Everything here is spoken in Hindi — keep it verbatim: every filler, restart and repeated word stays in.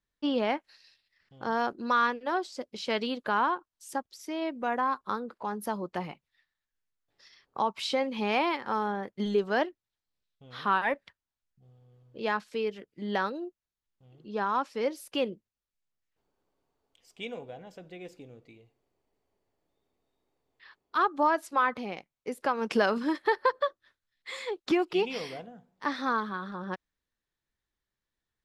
है। हम्म। अ, मानव श- शरीर का सबसे बड़ा अंग कौन सा होता है? ऑप्शन है लिवर, हम्म। हार्ट, हम्म। या फिर लंग, हम्म। या फिर स्किन। स्किन होगा ना, सब जगह स्किन होती है। आप बहुत स्मार्ट हैं इसका मतलब। क्योंकि स्किन ही होगा ना। हाँ हाँ हाँ हाँ,